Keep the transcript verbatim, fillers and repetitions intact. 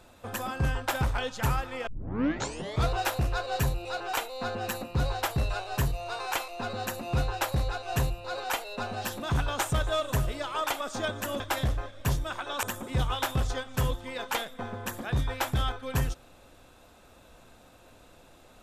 اشمحلى الصدر يا الله شنوكه، اشمحلى يا الله شنوكيته، خلي ناكل